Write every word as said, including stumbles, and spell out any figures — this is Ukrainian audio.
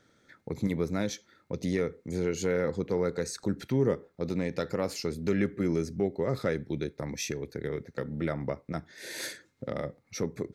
От ніби, знаєш, от є вже готова якась скульптура, а до неї так раз щось доліпили з боку, а хай буде там ще от така, така блямба, на, щоб